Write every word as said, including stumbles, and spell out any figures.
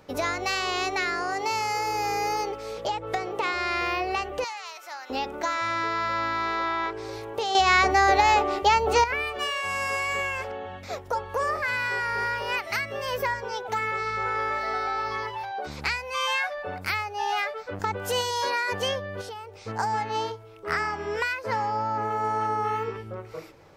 이전에 나오는 예쁜 탤런트의 소녀가 피아노를 연주하는 코코하얀 언니 소녀가 아니야 아니야 거칠어지신 우리 엄마 손